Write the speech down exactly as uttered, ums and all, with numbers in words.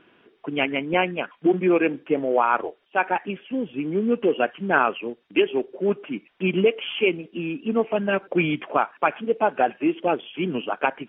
kunyanya-nyanya bumbiro remutemo waro. Saka isusu zinyunyuto zvatinazvo ndezvokuti election iyi inofanira kuitwa pachinge pagadziriswa zvinhu zvakati